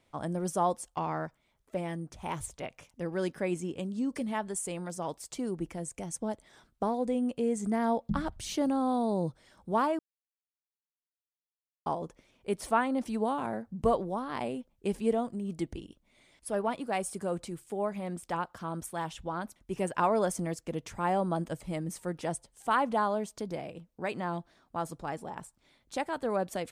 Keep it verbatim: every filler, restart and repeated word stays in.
and the results are fantastic. They're really crazy, and you can have the same results too, because guess what? Balding is now optional. Why bald? It's fine if you are, but why if you don't need to be? So I want you guys to go to forhims.com slash wants because our listeners get a trial month of Hims for just five dollars today, right now, while supplies last. Check out their website